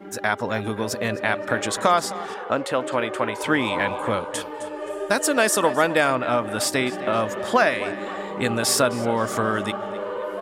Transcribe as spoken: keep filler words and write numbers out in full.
Apple and Google's in-app purchase costs until twenty twenty-three, end quote. That's a nice little rundown of the state of play in this sudden war for the